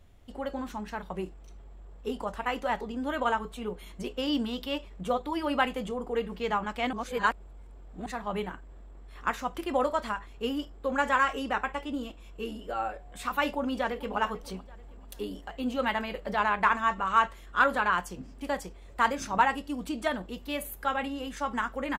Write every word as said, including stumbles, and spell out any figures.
কি করে কোনো সংসার হবে? এই কথাটাই তো এতদিন ধরে বলা হচ্ছিল যে এই মেয়েকে যতই ওই বাড়িতে জোর করে ঢুকিয়ে দাও না কেন সংসার হবে না। আর সব থেকে বড় কথা, এই তোমরা যারা এই ব্যাপারটাকে নিয়ে এই সাফাই কর্মী যাদেরকে বলা হচ্ছে, এই এনজিও ম্যাডামের যারা ডান হাত বা হাত আরও যারা আছে, ঠিক আছে, তাদের সবার আগে কি উচিত জানো এই কেস কাবারি এই সব না করে না